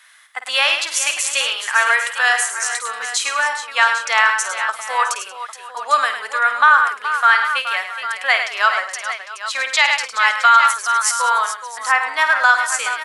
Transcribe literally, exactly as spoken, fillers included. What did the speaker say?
At the age of sixteen, I wrote verses to a mature, young damsel of forty, a woman with a remarkably fine figure and plenty of it. She rejected my advances with scorn, and I have never loved since.